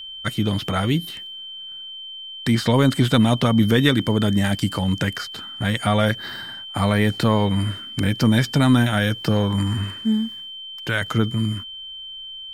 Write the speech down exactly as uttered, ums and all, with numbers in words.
taký dom spraviť. Tí slovenskí sú tam na to, aby vedeli povedať nejaký kontext. Hej? Ale, ale je to, je to nestranné a je to... Hmm. to je akože,